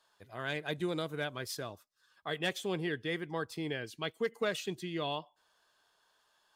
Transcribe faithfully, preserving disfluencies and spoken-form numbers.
All right. I do enough of that myself. All right. Next one here, David Martinez. My quick question to y'all.